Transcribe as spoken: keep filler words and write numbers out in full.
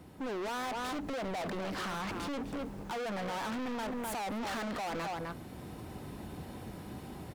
หนูว่าที่เปลี่ยนแบบนี้คะที่เอาอย่างน้อยเอาให้มันมาซ้อมทันก่อนนะ